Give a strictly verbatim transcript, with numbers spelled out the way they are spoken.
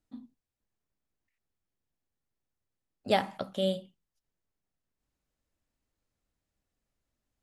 Dạ, ok.